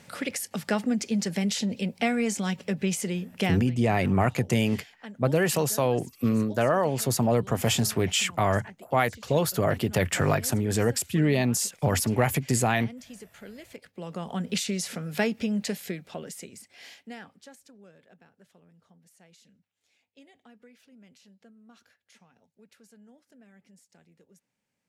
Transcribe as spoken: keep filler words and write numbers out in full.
critics of government intervention in areas like obesity, gambling, media, in marketing. But there is also um, there are also some other professions which are quite close to architecture, like some user experience or some graphic design. And he's a prolific blogger on issues from vaping to food policies. Now, just a word about the following conversation. In it, I briefly mentioned the Muck trial, which was a North American study that was...